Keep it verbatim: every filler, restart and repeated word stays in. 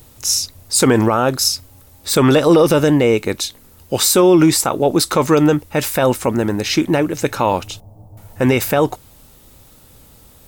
some in rags, some little other than naked, or so loose that what was covering them had fell from them in the shooting out of the cart, and they fell